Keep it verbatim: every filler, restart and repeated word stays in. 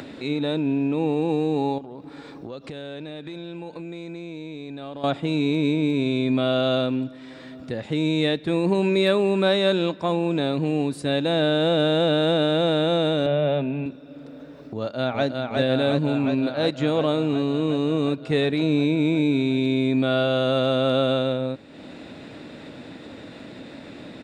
إلى النور وكان بالمؤمنين رحيما تحيتهم يوم يلقونه سلام وأعد لهم أجرا كريما.